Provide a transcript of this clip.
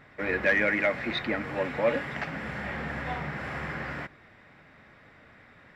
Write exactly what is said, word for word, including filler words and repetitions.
D'ailleurs, il en fait ce qui en vaut encore.